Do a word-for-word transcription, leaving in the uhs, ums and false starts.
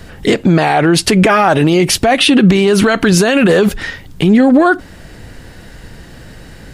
It matters to God, and He expects you to be His representative in your work.